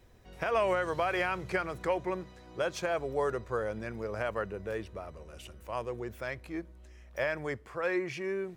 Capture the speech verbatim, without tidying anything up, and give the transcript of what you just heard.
Hello, everybody. I'm Kenneth Copeland. Let's have a word of prayer, and then we'll have our today's Bible lesson. Father, we thank you, and we praise you,